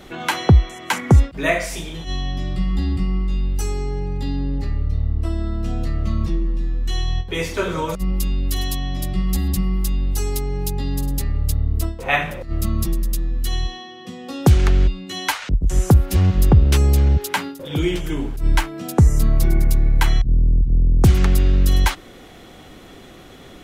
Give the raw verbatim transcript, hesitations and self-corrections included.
Black Seal, Pastel Rose, Hemp, Louis Blue,